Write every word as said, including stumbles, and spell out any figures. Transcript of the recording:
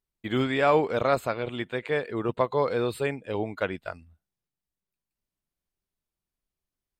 Irudi hau erraz ager liteke Europako edozein egunkaritan.